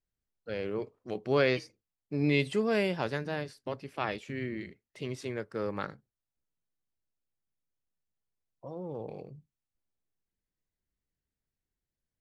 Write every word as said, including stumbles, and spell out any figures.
对，如我不会，你就会好像在 Spotify 去听新的歌嘛。哦，